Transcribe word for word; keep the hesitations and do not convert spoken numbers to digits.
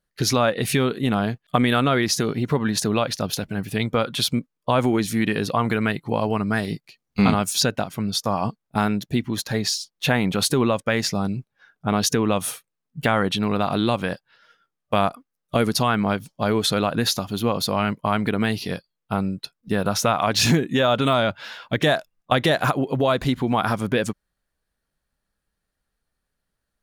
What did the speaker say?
Because like if you're, you know, I mean, I know he still, he probably still likes dubstep and everything, but just I've always viewed it as I'm going to make what I want to make. Mm. And I've said that from the start, and people's tastes change. I still love bassline and I still love garage and all of that. I love it. But over time, I've, I also like this stuff as well. So I'm, I'm going to make it. And yeah, that's that. I just, yeah, I don't know. I get, I get how, why people might have a bit of a